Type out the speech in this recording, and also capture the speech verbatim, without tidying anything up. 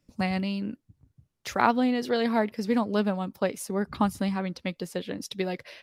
planning traveling is really hard because we don't live in one place. So we're constantly having to make decisions to be like,